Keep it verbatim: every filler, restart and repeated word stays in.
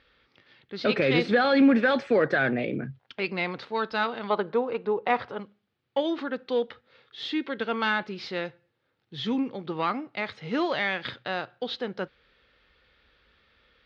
Dus Oké, okay, geef... dus wel, je moet wel het voortouw nemen. Ik neem het voortouw en wat ik doe, ik doe echt een over de top, super dramatische zoen op de wang. Echt heel erg uh, ostentatief.